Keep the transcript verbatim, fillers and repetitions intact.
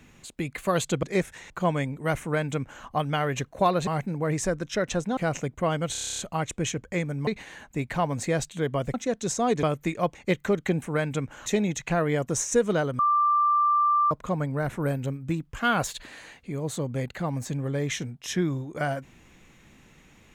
speak first about if coming referendum on marriage equality, Martin, where he said the Church has not Catholic primate. Archbishop Eamon, the Commons yesterday by the not yet decided about the up. It could referendum continue to carry out the civil element. Upcoming referendum be passed. He also made comments in relation to. Uh,